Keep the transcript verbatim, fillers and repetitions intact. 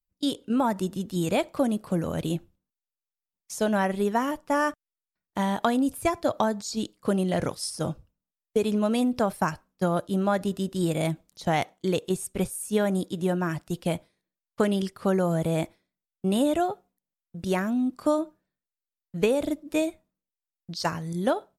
i modi di dire con i colori. Sono arrivata, eh, ho iniziato oggi con il rosso. Per il momento ho fatto i modi di dire, cioè le espressioni idiomatiche, con il colore nero, bianco, verde, giallo